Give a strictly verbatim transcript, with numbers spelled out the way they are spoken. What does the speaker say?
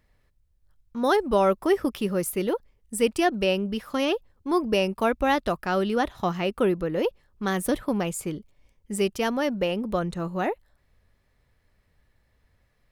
মই বৰকৈ সুখী হৈছিলো যেতিয়া বেংক বিষয়াই মোক বেংকৰ পৰা টকা উলিওৱাত সহায় কৰিবলৈ মাজত সোমাইছিল যেতিয়া মই বেংক বন্ধ হোৱাৰ